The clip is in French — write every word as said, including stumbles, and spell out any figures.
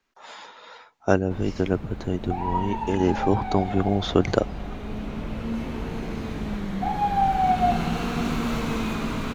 À la veille de la bataille de Mauris, elle est forte d'environ soldats.